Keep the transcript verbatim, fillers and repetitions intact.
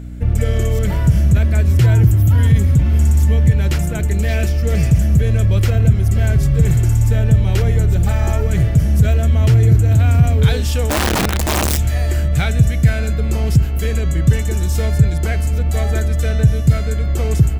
Like I just got it for free. Smoking out just like an ashtray. Been about tell him it's match day. Tell him my way of the highway. Tell him my way of the highway. I just show up when I cost. I just be counting the most. Finna be bringing the sauce in his back to the cause. I just tell her to cover the coast.